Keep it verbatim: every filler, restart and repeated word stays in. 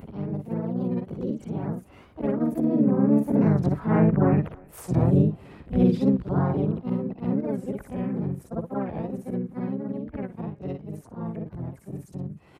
and the filling in of the details, there was an enormous amount of hard work, study, patient plotting, and endless experiments before Edison finally perfected his quadruplex system